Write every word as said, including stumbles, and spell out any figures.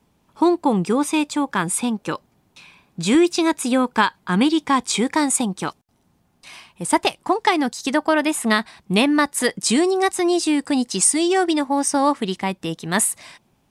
香港行政長官選挙、じゅういちがつようかアメリカ中間選挙。さて、今回の聞きどころですが、年末じゅうにがつにじゅうくにち水曜日の放送を振り返っていきます。